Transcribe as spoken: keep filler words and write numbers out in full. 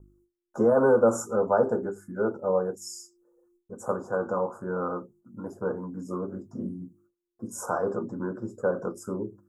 gerne das äh, weitergeführt, aber jetzt, jetzt habe ich halt auch für nicht mehr irgendwie so wirklich die, die Zeit und die Möglichkeit dazu.